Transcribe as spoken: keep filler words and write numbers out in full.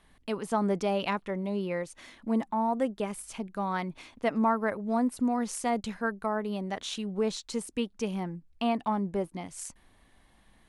It was on the day after New Year's, when all the guests had gone, that Margaret once more said to her guardian that she wished to speak to him, and on business.